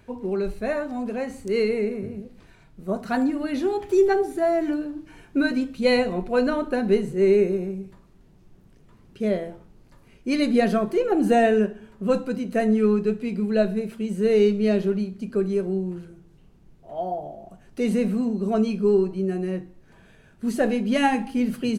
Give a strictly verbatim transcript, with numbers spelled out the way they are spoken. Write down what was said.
Pour le faire engraisser. Votre agneau est gentil, mamselle, me dit Pierre en prenant un baiser. Pierre. Il est bien gentil, mamselle, votre petit agneau, depuis que vous l'avez frisé et mis un joli petit collier rouge. Oh, taisez-vous, grand nigaud, dit Nanette. Vous savez bien qu'il frise